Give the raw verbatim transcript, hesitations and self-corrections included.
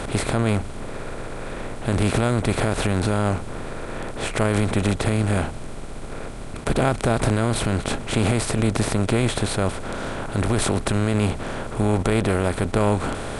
He's coming. And he clung to Catherine's arm, striving to detain her. But at that announcement, she hastily disengaged herself and whistled to Minnie, who obeyed her like a dog.